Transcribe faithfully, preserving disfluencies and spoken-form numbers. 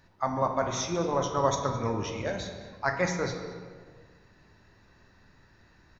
Amb l'aparició de les noves tecnologies, aquestes